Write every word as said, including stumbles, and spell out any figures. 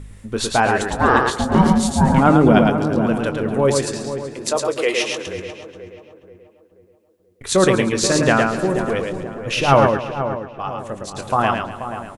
bespatters his words, armed weapons, and lift up their voices in supplication to me, exhorting him to send down forthwith a shower from his defilement.